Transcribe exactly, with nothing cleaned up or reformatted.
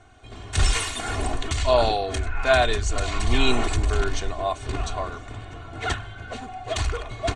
Oh, that is a mean conversion off of the tarp.